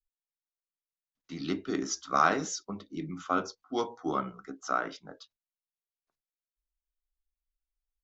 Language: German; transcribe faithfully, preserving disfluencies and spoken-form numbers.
Die Lippe ist weiß und ebenfalls purpurn gezeichnet.